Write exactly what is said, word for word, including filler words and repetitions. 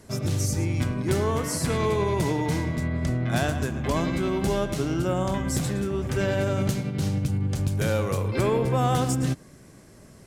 See your soul and then wonder what belongs to them. There are robots that